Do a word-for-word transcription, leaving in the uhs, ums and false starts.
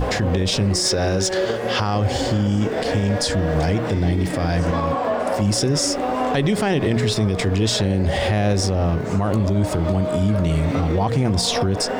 tradition says how he came to write the ninety-five uh, Thesis. I do find it interesting that tradition has uh, Martin Luther one evening uh, walking on the streets